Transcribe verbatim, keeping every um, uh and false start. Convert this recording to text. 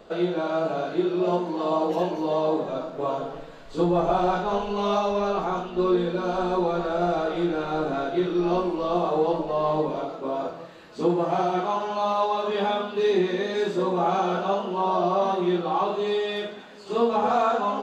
ilaha illallah wallahu akbar subhanallah walhamdulillah wa la ilaha illallah wallahu akbar subhanallah wa bihamdihi subhanallahil azim subhanallah